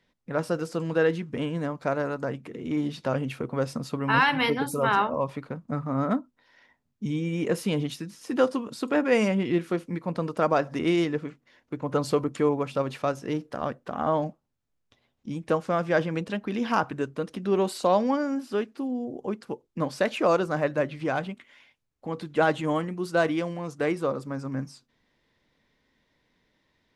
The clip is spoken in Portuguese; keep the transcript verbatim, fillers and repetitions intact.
Graças a Deus todo mundo era de bem, né? O cara era da igreja e tal. A gente foi conversando sobre um monte Ai, de coisa menos mal. filosófica. Aham. E assim, a gente se se deu tu- super bem. A gente- Ele foi me contando do trabalho dele, eu fui, fui contando sobre o que eu gostava de fazer e tal e tal. E então foi uma viagem bem tranquila e rápida. Tanto que durou só umas oito, oito, não, sete horas na realidade de viagem, enquanto já de ônibus daria umas dez horas mais ou menos.